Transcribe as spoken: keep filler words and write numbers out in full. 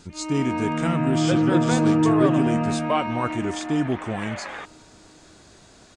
It stated that Congress should legislate to regulate the spot market of stablecoins